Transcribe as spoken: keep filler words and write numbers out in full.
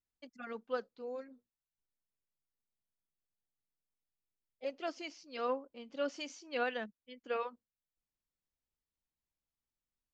Entrou no Platoon. Entrou sim, senhor. Entrou sim, senhora. Entrou.